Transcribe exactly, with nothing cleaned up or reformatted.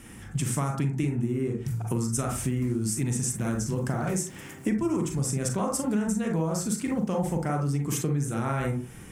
de fato entender os desafios e necessidades locais. E por último, assim, as clouds são grandes negócios que não estão focados em customizar, em